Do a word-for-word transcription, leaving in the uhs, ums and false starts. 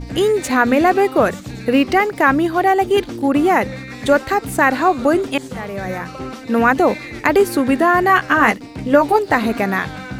ᱤᱧ ᱡᱷᱟᱢᱮᱞᱟ ᱵᱮᱜᱚᱨ ᱨᱤᱴᱟᱨᱱ ᱠᱟᱹᱢᱤ ᱦᱚᱨᱟ ᱞᱟᱹᱜᱤᱫ ᱠᱩᱨᱤᱭᱟᱨ ᱡᱚᱛᱷᱟᱛ ᱥᱟᱨᱦᱟᱣ ᱵᱟᱹᱧ ᱮᱢ ᱫᱟᱲᱮᱣᱟᱭᱟ ᱾ ᱱᱚᱶᱟ ᱫᱚ ᱟᱹᱰᱤ ᱥᱩᱵᱤᱫᱷᱟ ᱟᱱᱟᱜ ᱟᱨ ᱞᱚᱜᱚᱱ ᱛᱟᱦᱮᱸ ᱠᱟᱱᱟ ᱾